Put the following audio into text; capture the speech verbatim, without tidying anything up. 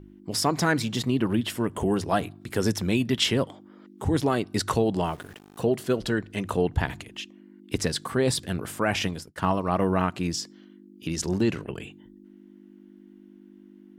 Well, sometimes you just need to reach for a Coors Light because it's made to chill. Coors Light is cold lagered, cold filtered, and cold packaged. It's as crisp and refreshing as the Colorado Rockies. It is literally